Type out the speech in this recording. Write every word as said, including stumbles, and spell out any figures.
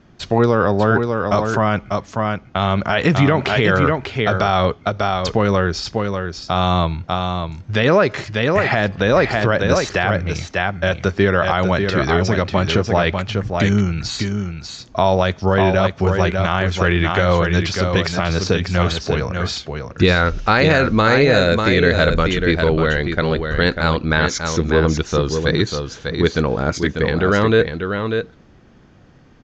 Spoiler alert! Spoiler alert! Up front, up front. Um, I, if you don't um, care, I, if you don't care about about spoilers, spoilers. Um, um, they like they like had they like had, threatened they, like, to stab threatened me, to stab me at the theater at I the went theater to. There was like a bunch of like bunch of like goons, goons, all like roided up with like knives ready to go, and it's just a big sign that said no spoilers. No spoilers. Yeah, I had my uh, theater had a bunch of people wearing kind of like print out masks of Willem Dafoe's face with an elastic band around it.